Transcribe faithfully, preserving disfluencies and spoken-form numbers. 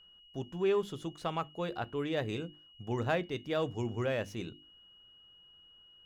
পুতুৱেও চুচুকচামাককৈ আঁতৰি আহিল বুঢ়াই তেতিয়াও ভোৰভোৰাই আছিল